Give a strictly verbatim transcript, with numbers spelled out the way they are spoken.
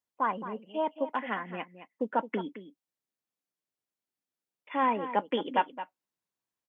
ใส่ในแทบทุกอาหารเนี่ยคือกะปิใช่กะปิแบบ